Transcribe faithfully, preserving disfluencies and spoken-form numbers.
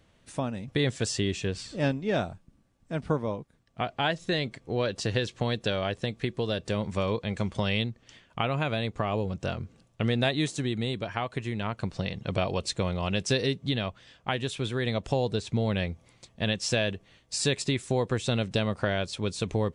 funny. Being facetious. And, yeah, and provoke. I, I think, what to his point, though, I think people that don't vote and complain, I don't have any problem with them. I mean, that used to be me, but how could you not complain about what's going on? It's a, it, you know, I just was reading a poll this morning, and it said sixty-four percent of Democrats would support